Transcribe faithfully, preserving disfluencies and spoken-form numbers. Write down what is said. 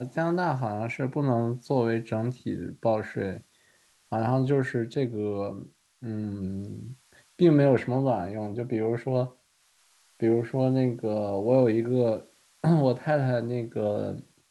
加拿大好像是不能作为整体报税，好像就是这个，嗯，并没有什么卵用。就比如说，比如说那个，我有一个我太太那个